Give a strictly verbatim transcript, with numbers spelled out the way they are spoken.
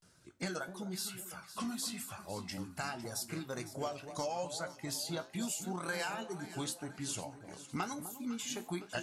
E allora come si fa? Come si fa oggi in Italia a scrivere qualcosa che sia più surreale di questo episodio? Ma non finisce qui.